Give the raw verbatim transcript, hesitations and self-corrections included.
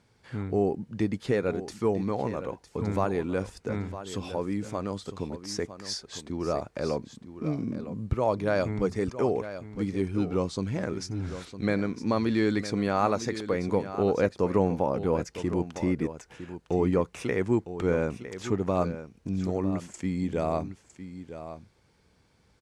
Mm. och dedikerade och två dedikerade månader åt mm. varje löfte mm. så har vi ju fan åstadkommit sex stora sex eller, stora, mm, eller bra grejer mm. på ett helt år, mm. vilket är hur bra som helst. Mm. Men man vill ju liksom göra alla sex på en gång, och ett av dem var då att kliva upp tidigt, och jag klev upp, jag tror det var noll fyra